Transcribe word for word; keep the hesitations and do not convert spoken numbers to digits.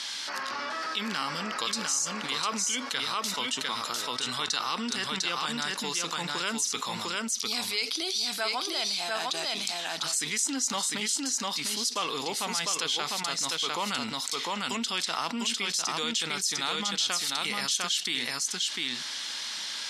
Im Namen Gottes. Im Namen wir haben Glück gehabt, wir haben Frau Tschupanka, denn heute Abend hätten heute wir beinahe große Konkurrenz bekommen. Konkurrenz bekommen. Ja, wirklich? Ja, warum denn, Herr Warum denn, Herr Rajavi? Ach, Sie wissen es noch Sie nicht. Wissen es noch die Fußball-Europameisterschaft Fußball hat, noch begonnen. hat noch begonnen. Und heute Abend Und spielt heute die deutsche Nationalmannschaft ihr erstes Spiel. Erstes Spiel.